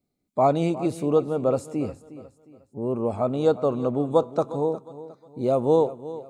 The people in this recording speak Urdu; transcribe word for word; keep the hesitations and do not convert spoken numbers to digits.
پانی ہی کی صورت میں برستی ہے، وہ روحانیت اور نبوت تک ہو یا وہ